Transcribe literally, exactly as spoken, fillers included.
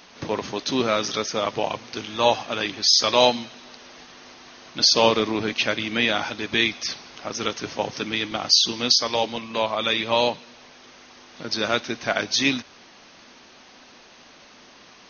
پرفتوح حضرت ابا عبدالله علیه السلام، نثار روح کریمه اهل بیت حضرت فاطمه معصومه سلام الله علیها، و جهت تعجیل